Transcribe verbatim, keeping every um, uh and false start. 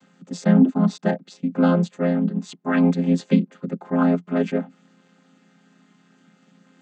At the sound of our steps, he glanced round and sprang to his feet with a cry of pleasure.